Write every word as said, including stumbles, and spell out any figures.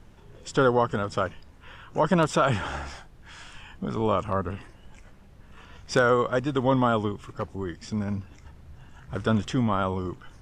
started walking outside. Walking outside was a lot harder. So I did the one mile loop for a couple of weeks, and then I've done the two mile loop.